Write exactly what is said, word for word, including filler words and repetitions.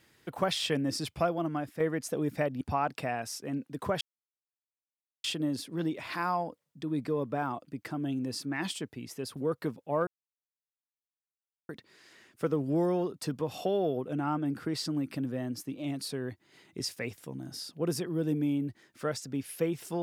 The question, this is probably one of my favorites that we've had podcasts. And the question is really, how do we go about becoming this masterpiece, this work of art for the world to behold? And I'm increasingly convinced the answer is faithfulness. What does it really mean for us to be faithful